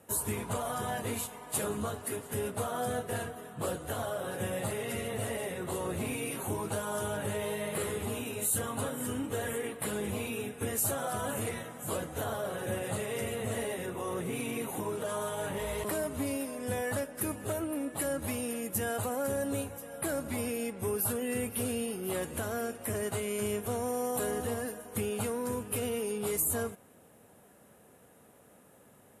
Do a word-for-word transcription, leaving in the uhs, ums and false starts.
बारिश चमकते बादल बता रहे हैं वही खुदा है। कहीं समंदर कहीं पे साहिल बता रहे हैं वही खुदा है। कभी लड़कपन कभी जवानी कभी बुजुर्गी अता करे वो, तरक्कियों के ये सब